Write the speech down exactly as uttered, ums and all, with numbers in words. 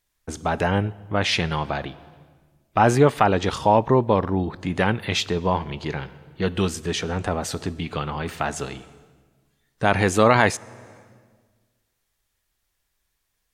از بدن و شناوری. بعضیا فلج خواب رو با روح دیدن اشتباه میگیرن یا دزدیده شدن توسط بیگانه های فضایی. در هزار و هشتصد